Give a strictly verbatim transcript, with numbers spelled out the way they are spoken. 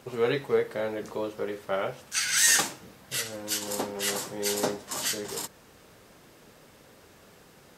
It's very quick and it goes very fast. And uh, let me take it.